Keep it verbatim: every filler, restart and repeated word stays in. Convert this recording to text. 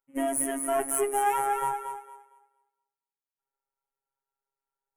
Dose maximum.